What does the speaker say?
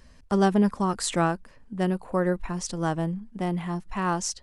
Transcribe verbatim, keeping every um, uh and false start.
Eleven o'clock struck, then a quarter past eleven, then half past.